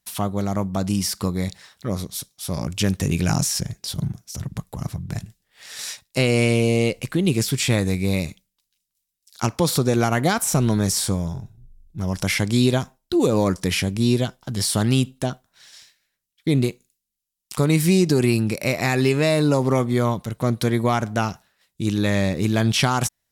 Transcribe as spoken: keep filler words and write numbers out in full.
fa quella roba disco che loro so, so, so gente di classe, insomma, sta roba qua la fa bene. E, e quindi che succede? Che al posto della ragazza hanno messo una volta Shakira, due volte Shakira, adesso Anitta, quindi con i featuring è a livello proprio per quanto riguarda il, il lanciarsi